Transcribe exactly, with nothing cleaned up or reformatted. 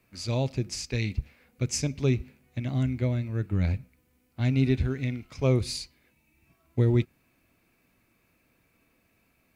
exalted state, but simply an ongoing regret. I needed her in close where we